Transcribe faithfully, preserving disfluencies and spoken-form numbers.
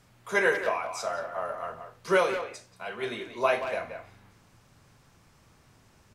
Critter thoughts are, are, are brilliant. I really like them.